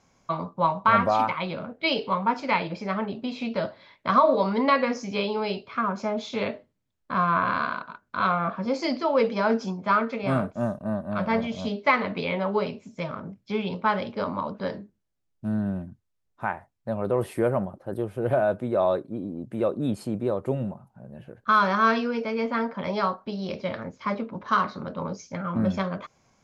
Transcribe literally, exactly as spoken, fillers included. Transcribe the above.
网网吧去打游，对，网吧去打游戏，然后你必须的。然后我们那段时间，因为他好像是啊啊、好像是座位比较紧张这个样子，嗯嗯嗯啊，他就去占了别人的位置，这样就引发了一个矛盾。嗯，嗨，那会儿都是学生嘛，他就是比较义比较义气比较重嘛，那是。好，然后因为再加上可能要毕业这样子，他就不怕什么东西，然后没想到他